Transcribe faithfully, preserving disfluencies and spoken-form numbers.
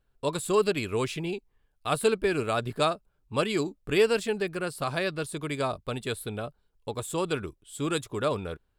ఒక సోదరి రోషిని, అసలు పేరు రాధికా మరియు ప్రియదర్శన్ దగ్గర సహాయ దర్శకుడిగా పనిచేస్తున్న ఒక సోదరుడు సూరజ్ కూడా ఉన్నారు.